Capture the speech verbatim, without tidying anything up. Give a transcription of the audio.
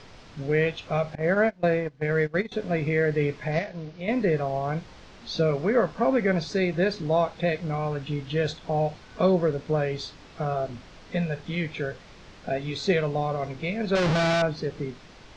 which apparently very recently here the patent ended on. So we are probably going to see this lock technology just all over the place um, in the future. Uh, you see it a lot on Ganzo knives. If the